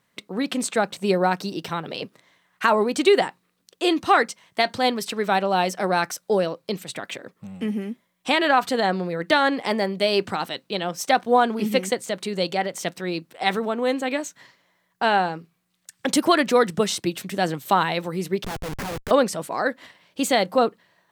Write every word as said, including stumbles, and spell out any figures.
reconstruct the Iraqi economy. How are we to do that? In part, that plan was to revitalize Iraq's oil infrastructure. Mm-hmm. Hand it off to them when we were done, and then they profit. You know, step one, we mm-hmm. fix it. Step two, they get it. Step three, everyone wins, I guess. Um, and to quote a George Bush speech from two thousand five, where he's recapping how it's going so far, he said, quote,